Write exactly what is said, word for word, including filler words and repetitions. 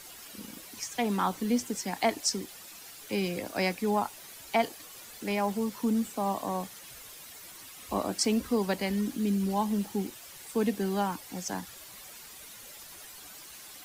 ekstremt meget på listetager altid. Øh, og jeg gjorde alt, hvad jeg overhovedet kunne for at, at, at tænke på, hvordan min mor hun kunne få det bedre. Altså,